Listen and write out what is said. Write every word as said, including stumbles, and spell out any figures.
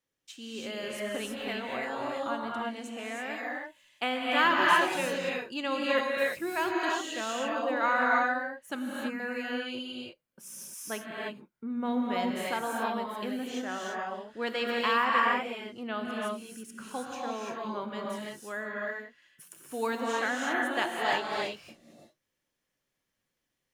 she is putting hair oil on Adina's hair. And that was such a, you know, there, throughout the show, there are some very, like, moments, subtle moments in the show where they've added, you know, these, these cultural moments for, for the Sharmas that, like,